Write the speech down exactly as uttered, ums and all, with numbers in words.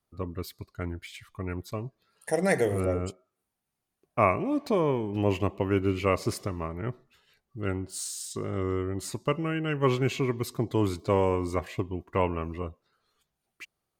dobre spotkanie przeciwko Niemcom. Karnego wywalić. A, no to można powiedzieć, że asystema, nie? Więc, więc super. No i najważniejsze, że bez kontuzji to zawsze był problem, że